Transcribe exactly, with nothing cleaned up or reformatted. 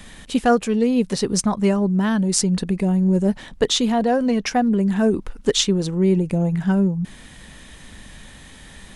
She felt relieved that it was not the old man who seemed to be going with her, but she had only a trembling hope that she was really going home.